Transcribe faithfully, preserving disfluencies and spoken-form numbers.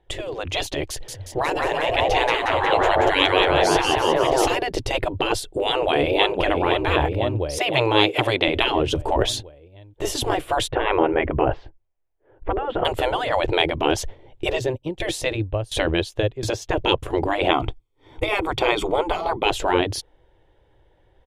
to logistics, rather than make a ten-hour road trip driving myself, I decided to take a bus one way and get a ride back, saving my everyday dollars, of course. This is my first time on Megabus. For those unfamiliar with Megabus, it is an intercity bus service that is a step up from Greyhound. They advertise one dollar bus rides,